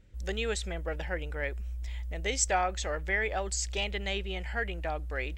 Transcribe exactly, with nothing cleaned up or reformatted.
the newest member of the herding group. Now these dogs are a very old Scandinavian herding dog breed.